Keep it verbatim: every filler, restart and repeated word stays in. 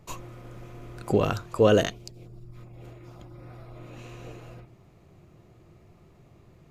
กลัวกลัวแหละ